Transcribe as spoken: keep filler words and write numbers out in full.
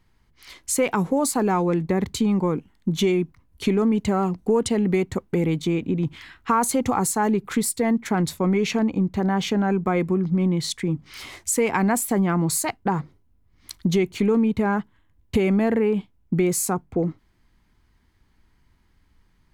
Sai a hosa lawol dartingol je kilomita gotel be toɓɓere jeeɗiɗi ha sai to a sali Christian Transformation International Bible Ministry. Sai a nasta nyamo seɗɗa je kilomita temerre be sappo.